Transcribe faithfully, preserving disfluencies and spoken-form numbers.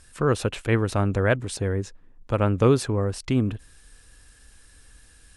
confer such favors on their adversaries, but on those who are esteemed.